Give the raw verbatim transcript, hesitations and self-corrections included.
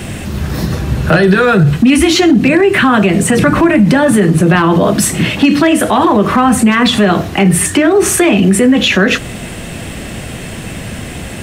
How you doing? Musician Barry Coggins has recorded dozens of albums. He plays all across Nashville and still sings in the church